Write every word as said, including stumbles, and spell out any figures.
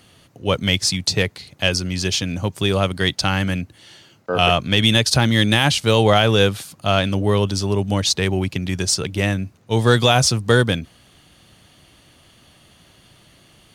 what makes you tick as a musician. Hopefully you'll have a great time, and uh, maybe next time you're in Nashville, where I live, uh, and the world is a little more stable, we can do this again over a glass of bourbon.